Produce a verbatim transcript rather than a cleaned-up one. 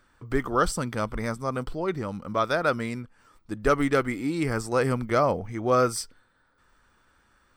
a big wrestling company has not employed him. And by that I mean the W W E has let him go. He was